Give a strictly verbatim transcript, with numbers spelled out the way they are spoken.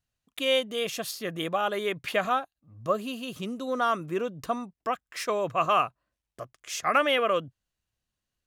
के देशस्य देवालयेभ्यः बहिः हिन्दूनां विरुद्धं प्रक्षोभः तत्क्षणमेव रोद्धः।